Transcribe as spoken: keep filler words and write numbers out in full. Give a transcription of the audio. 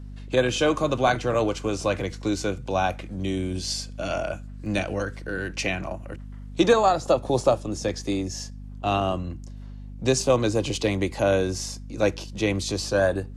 He had a show called The Black Journal, which was like an exclusive black news uh, network or channel. He did a lot of stuff, cool stuff in the sixties. Um, this film is interesting because, like James just said,